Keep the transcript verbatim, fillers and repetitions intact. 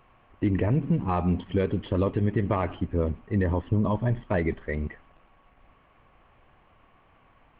Den ganzen Abend flirtet Charlotte mit dem Barkeeper, in der Hoffnung auf ein Freigetränk.